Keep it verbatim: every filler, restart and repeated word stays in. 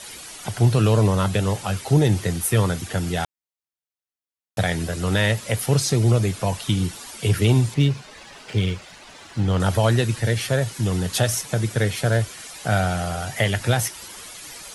appunto loro non abbiano alcuna intenzione di cambiare il trend. Non è, è forse uno dei pochi eventi che non ha voglia di crescere, non necessita di crescere, uh, è la classica